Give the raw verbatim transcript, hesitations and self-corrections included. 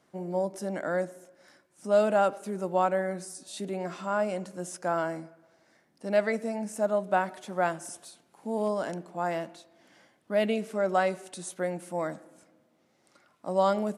Molten earth flowed up through the waters, shooting high into the sky. Then everything settled back to rest, cool and quiet, ready for life to spring forth. Along with